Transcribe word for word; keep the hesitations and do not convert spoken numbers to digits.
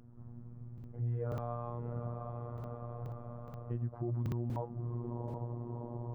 Et, euh, et du coup, au bout d'un moment,